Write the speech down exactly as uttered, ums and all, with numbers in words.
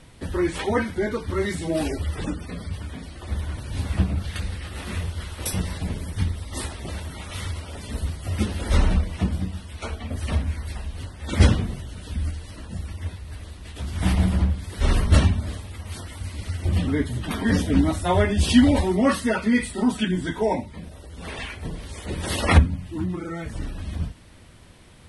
Происходит этот произвол. Блять, вы тупые, что ли? На основании чего вы можете ответить русским языком? Мрази.